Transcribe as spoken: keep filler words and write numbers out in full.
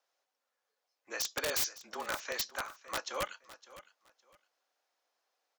Després d'una festa major,